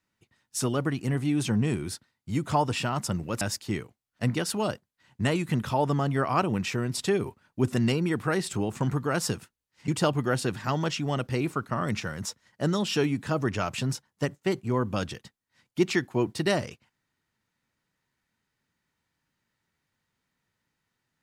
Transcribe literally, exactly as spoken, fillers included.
Celebrity interviews or news, you call the shots on what's S Q. And guess what? Now you can call them on your auto insurance too with the Name Your Price tool from Progressive. You tell Progressive how much you want to pay for car insurance, and they'll show you coverage options that fit your budget. Get your quote today.